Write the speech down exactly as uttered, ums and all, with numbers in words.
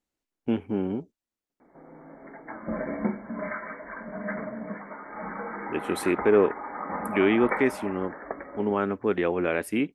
Ujú. De hecho, sí, pero yo digo que si uno, un humano podría volar así,